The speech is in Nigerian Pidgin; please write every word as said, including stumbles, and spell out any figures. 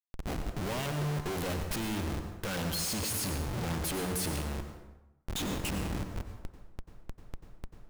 one over three times sixty na twenty.